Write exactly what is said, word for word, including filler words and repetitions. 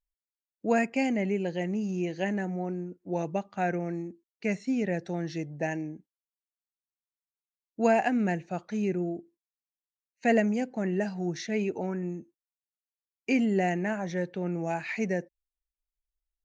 وكان للغني غنم وبقر كثيرة جدا، وأما الفقير فلم يكن له شيء إلا نعجة واحدة